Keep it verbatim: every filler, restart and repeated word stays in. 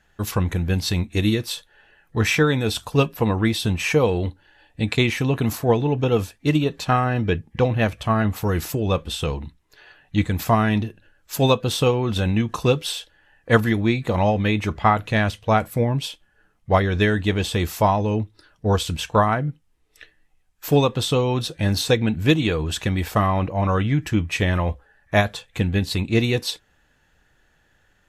from Convincing Idiots. We're sharing this clip from a recent show in case you're looking for a little bit of idiot time but don't have time for a full episode. You can find full episodes and new clips every week on all major podcast platforms. While you're there, give us a follow or subscribe. Full episodes and segment videos can be found on our YouTube channel at Convincing Idiots.